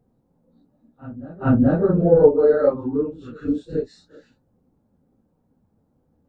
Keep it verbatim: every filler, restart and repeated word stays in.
I'm never more aware of a room's acoustics